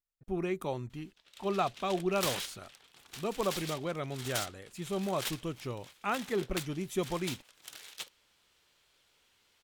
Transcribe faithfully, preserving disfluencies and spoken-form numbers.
pure i conti con la paura rossa. Dopo la prima guerra mondiale si sommò a tutto ciò anche il pregiudizio politico.